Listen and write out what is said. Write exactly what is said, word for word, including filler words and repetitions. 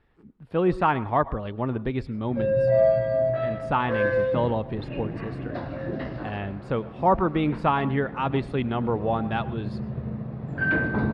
Philly signing Harper, like one of the biggest moments and signings in Philadelphia sports history. And so Harper being signed here, obviously number one, that was